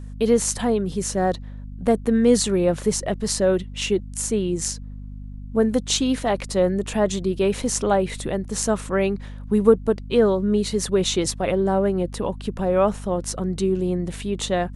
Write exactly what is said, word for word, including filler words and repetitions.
It is time, he said, that the misery of this episode should cease. When the chief actor in the tragedy gave his life to end the suffering, we would but ill meet his wishes by allowing it to occupy our thoughts unduly in the future.